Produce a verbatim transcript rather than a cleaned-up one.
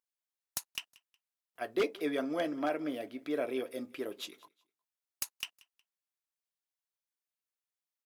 Adek ewi ang'wen mar mia gi piero ariyo en piero ochiko.